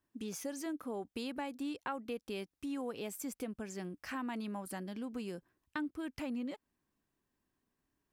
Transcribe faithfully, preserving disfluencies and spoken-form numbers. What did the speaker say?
बिसोर जोंखौ बेबायदि आउटडेटेड पि अ एस सिस्टेमफोरजों खामानि मावजानो लुबैयो, आं फोथायनोनो